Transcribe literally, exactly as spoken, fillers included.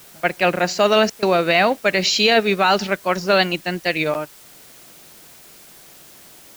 perquè el ressò de la seua veu pareixia avivar els records de la nit anterior.